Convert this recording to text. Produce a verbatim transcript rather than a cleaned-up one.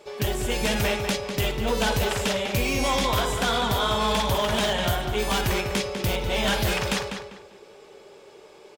Sígueme, desnúdate, seguimos hasta ahora. Actívate, métete.